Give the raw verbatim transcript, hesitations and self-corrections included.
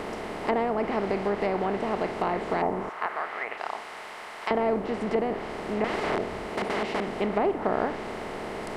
And I don't like to have a big birthday. I wanted to have like five friends at Margaritaville. And I just didn't know if I should invite her